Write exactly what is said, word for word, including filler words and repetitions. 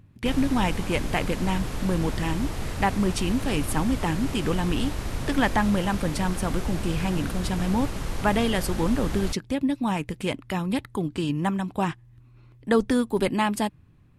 tiếp nước ngoài thực hiện tại Việt Nam mười một tháng đạt mười chín phẩy sáu mươi tám tỷ đô la Mỹ, tức là tăng mười lăm phần trăm so với cùng kỳ hai nghìn không trăm hai mươi mốt, và đây là số vốn đầu tư trực tiếp nước ngoài thực hiện cao nhất cùng kỳ năm năm qua. Đầu tư của Việt Nam ra